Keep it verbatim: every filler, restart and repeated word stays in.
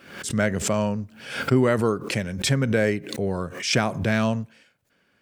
megaphone, whoever can intimidate or shout down